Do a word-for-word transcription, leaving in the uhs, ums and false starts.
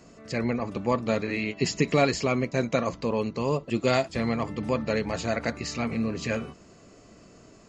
Chairman of the Board dari Istiqlal Islamic Center of Toronto, juga Chairman of the Board dari Masyarakat Islam Indonesia.